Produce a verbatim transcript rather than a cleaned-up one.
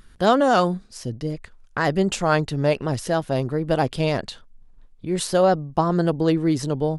"Don't know," said Dick. "I've been trying to make myself angry, but I can't. You're so abominably reasonable.